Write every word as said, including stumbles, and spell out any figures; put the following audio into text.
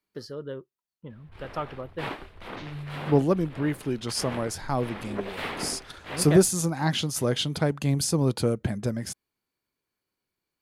episode that you know got talked about there. Well, let me briefly just summarize how the game works. Okay. So this is an action selection type game similar to Pandemic.